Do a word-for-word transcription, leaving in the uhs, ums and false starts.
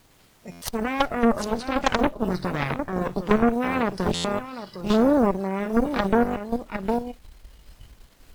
Třeba rozhodně to automatové upozorňuje na to, že není normální, aby